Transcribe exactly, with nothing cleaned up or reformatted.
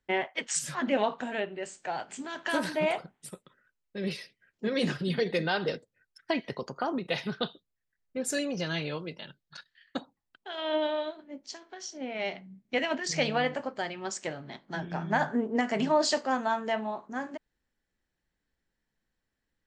え、え、ツナでわかるんですか？ツナそうなの缶で？かそう。海、海の匂いってなんだよ。臭いってことかみたいな。いや、そういう意味じゃないよ、みたいな。うーん、めっちゃおかしい。いや、でも確かに言われたそことありますけどね。う。うなんか、な、ん。なんか日本食は何でも、何で